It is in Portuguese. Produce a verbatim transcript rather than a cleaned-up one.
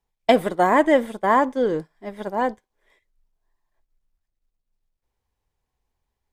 É verdade, é verdade, é verdade.